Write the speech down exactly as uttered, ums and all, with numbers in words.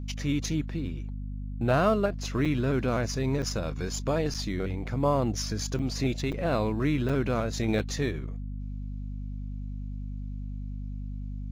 H T T P. Now let's reload Isinger service by issuing command systemctl reload Isinger two.